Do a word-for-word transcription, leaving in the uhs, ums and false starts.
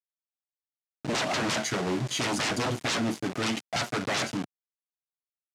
Naturally, she was identified with the Greek Aphrodite.